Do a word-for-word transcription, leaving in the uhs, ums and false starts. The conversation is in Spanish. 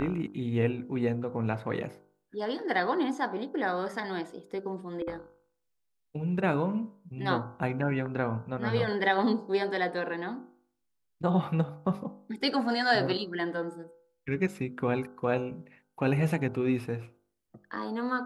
y, y él huyendo con las joyas. ¿Y había un dragón en esa película o esa no es? Estoy confundida. ¿Un dragón? No, No, ahí no había un dragón. No, no no, había un no. dragón cuidando la torre, ¿no? No, no. Me estoy confundiendo de No, película entonces. creo que sí. ¿Cuál, cuál, cuál es esa que tú dices? Ay, no me